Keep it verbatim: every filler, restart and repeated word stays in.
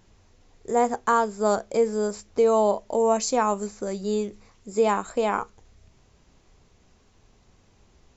Let us is still ourselves in their hair.